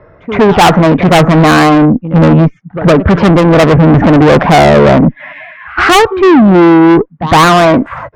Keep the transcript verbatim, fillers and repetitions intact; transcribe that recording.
two thousand eight, two thousand nine, you know, you like pretending that everything was going to be okay. And how do you balance